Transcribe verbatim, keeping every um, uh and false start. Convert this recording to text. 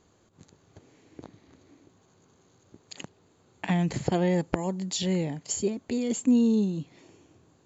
and three prodigy все песни